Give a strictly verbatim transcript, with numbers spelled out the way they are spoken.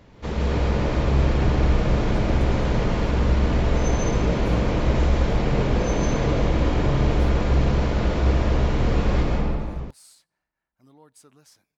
And the Lord said, listen,